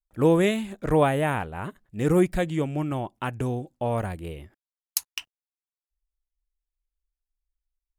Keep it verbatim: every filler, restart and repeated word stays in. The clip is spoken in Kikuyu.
Rũĩ rwa Yala nĩ rũikagio mũno andũ orage.